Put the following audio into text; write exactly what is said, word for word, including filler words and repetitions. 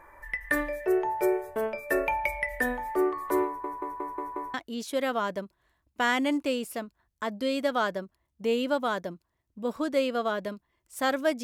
ഈശ്വരവാദം, panentheism, അദ്വൈതവാദം, ദൈവവാദം, ബഹുദൈവവാദം, Sarva